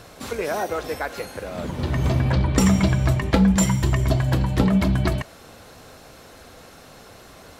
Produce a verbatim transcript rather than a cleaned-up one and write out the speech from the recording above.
Empleados de Gadgetron.